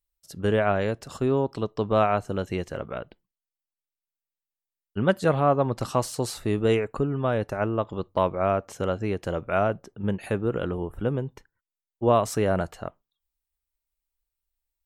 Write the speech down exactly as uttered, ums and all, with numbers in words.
برعاية خيوط للطباعة ثلاثية الأبعاد. المتجر هذا متخصص في بيع كل ما يتعلق بالطابعات ثلاثية الأبعاد من حبر اللي هو فلمنت وصيانتها.